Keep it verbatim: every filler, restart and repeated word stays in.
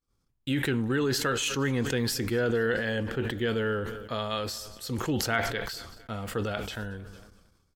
you can really start stringing things together and put together uh, some cool tactics uh, for that turn.